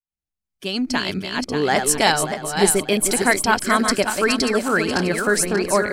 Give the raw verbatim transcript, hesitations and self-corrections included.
Game time, Matt. Let's go. Visit Instacart dot com to get free delivery on your first three orders.